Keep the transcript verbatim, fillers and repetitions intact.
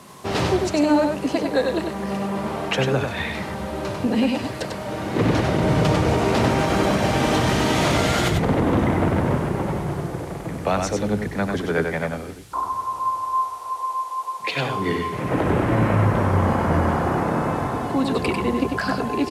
मुझे यहाँ अकेले कर ले। चला नहीं। पांच सालों में कितना कुछ बदल गया ना भाभी। क्या हो गया? पूजो के दिन दिखा गई।